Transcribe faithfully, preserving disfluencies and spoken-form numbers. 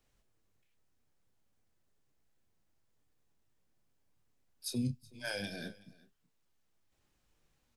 Sim, sim, é,